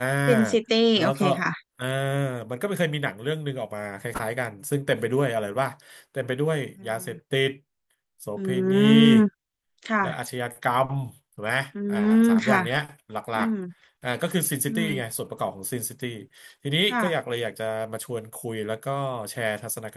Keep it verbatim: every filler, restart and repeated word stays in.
อ่ซินซิาตี้โอเคแล้วก็ค่ะอ่ามันก็ไม่เคยมีหนังเรื่องหนึ่งออกมาคล้ายๆกันซึ่งเต็มไปด้วยอะไรว่าเต็มไปด้วยอืยาเสพติมดโสอืเภณีมค่ะและอาชญากรรมถูกไหมอือ่ามสามอย่าค่ะงเนี้ยหลักอืมๆอ่าก็คือซินซิตี้อืมไงส่วนประกอบของซินซิตี้ทีนี้ก็อยากค่ะเลยอยากจะมาชวนคุยแล้วก็แชร์ทัศน